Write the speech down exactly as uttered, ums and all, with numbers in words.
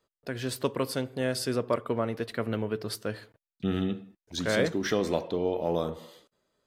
Takže stoprocentně jsi zaparkovaný teďka v nemovitostech. Mhm. Dřív okay. jsem zkoušel zlato, ale